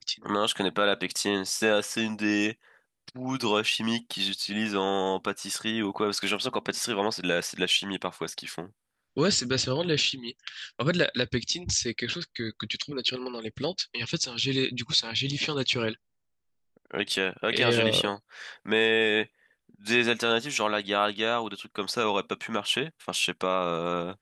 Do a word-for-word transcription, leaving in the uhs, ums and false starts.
Non, je connais pas la pectine. C'est euh, c'est une des poudres chimiques qu'ils utilisent en pâtisserie ou quoi? Parce que j'ai l'impression qu'en pâtisserie, vraiment, c'est de la, c'est de la chimie parfois ce qu'ils font. Ouais, c'est bah, c'est vraiment de la chimie. En fait, la, la pectine, c'est quelque chose que, que tu trouves naturellement dans les plantes. Et en fait, c'est un gélé, du coup, c'est un gélifiant naturel. Ok, ok, un Et euh, gélifiant. Mais des alternatives, genre l'agar-agar ou des trucs comme ça, auraient pas pu marcher. Enfin, je sais pas. euh,